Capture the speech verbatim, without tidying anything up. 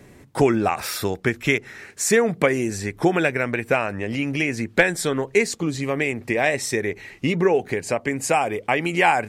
collasso, perché se un paese come la Gran Bretagna, gli inglesi pensano esclusivamente a essere i brokers, a pensare ai miliardi